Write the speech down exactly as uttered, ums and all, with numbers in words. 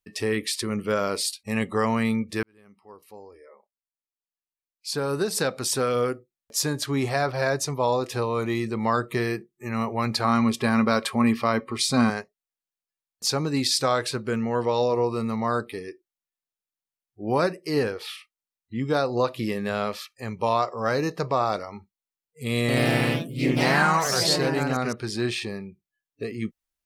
it takes to invest in a growing dividend portfolio. So this episode, since we have had some volatility, the market, you know, at one time was down about twenty-five percent. Some of these stocks have been more volatile than the market. What if you got lucky enough and bought right at the bottom, and you now are sitting on a position that you